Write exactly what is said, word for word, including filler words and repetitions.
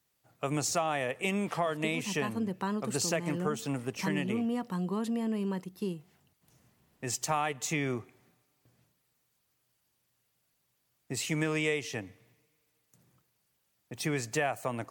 of Messiah, incarnation of the second person of the Trinity, μια παγκόσμια νοηματική. Is tied to his humiliation, to his death on the